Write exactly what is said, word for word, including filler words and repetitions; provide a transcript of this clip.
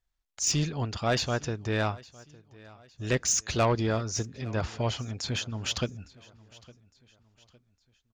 Ziel und Reichweite der Lex Claudia sind in der Forschung inzwischen umstritten.